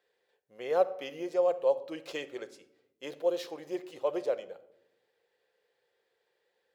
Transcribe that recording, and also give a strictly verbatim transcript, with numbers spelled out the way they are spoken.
মেয়াদ পেরিয়ে যাওয়া টক দই খেয়ে ফেলেছি, এরপরে শরীরের কি হবে জানি না।